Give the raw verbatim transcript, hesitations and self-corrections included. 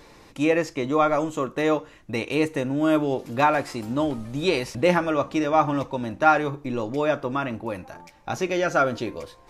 ¿Quieres que yo haga un sorteo de este nuevo Galaxy Note diez? Déjamelo aquí debajo en los comentarios y lo voy a tomar en cuenta. Así que ya saben, chicos,